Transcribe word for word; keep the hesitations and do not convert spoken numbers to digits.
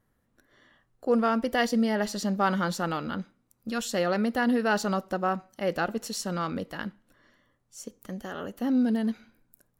Kun vaan pitäisi mielessä sen vanhan sanonnan. Jos ei ole mitään hyvää sanottavaa, ei tarvitse sanoa mitään. Sitten täällä oli tämmönen.